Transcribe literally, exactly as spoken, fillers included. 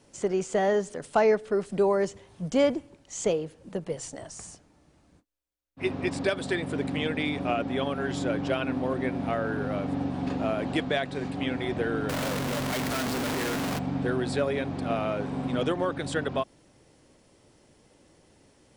The city says their fireproof doors did save the business. It, it's devastating for the community. Uh, the owners, uh, John and Morgan, are uh, uh, give back to the community. They're uh, icons in here. They're resilient. Uh, you know, they're more concerned about